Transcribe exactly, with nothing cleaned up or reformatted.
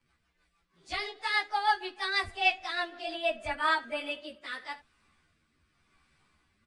जनता को विकास के काम के लिए जवाब देने की ताकत